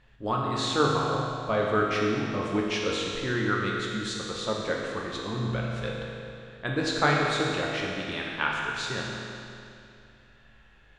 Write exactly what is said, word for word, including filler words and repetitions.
One is servile, by virtue of which a superior makes use of a subject for his own benefit, and this kind of subjection began after sin.